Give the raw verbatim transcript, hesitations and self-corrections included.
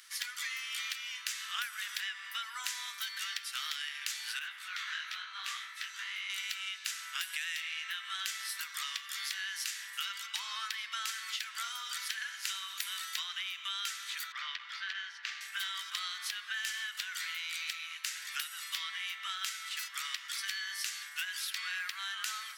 I remember all the good times that forever long to me. Again amongst the roses, the bonny bunch of roses, oh the bonny bunch of roses, now parts of memory. The bonny bunch of roses, that's where I long